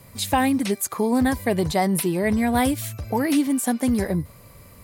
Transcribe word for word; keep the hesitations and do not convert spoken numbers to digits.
Find that's cool enough for the Gen Zer in your life, or even something you're